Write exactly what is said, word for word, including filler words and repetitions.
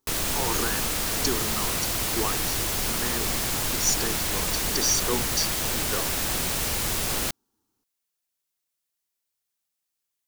Oren, diwrnod, gwaith, mewn i Steddfod, disgownt iddo.